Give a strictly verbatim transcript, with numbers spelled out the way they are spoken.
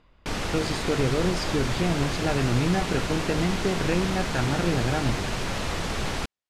Los historiadores georgianos la denominan frecuentemente Reina Tamar la Grande.